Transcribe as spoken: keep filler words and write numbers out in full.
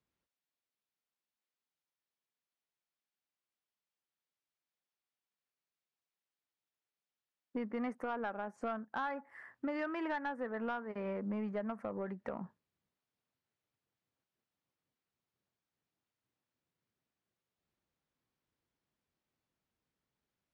Sí, tienes toda la razón. Ay, me dio mil ganas de ver la de mi villano favorito.